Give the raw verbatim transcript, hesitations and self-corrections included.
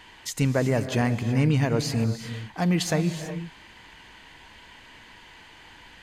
استیم ولی از جنگ نمی هراسیم. امیر سعید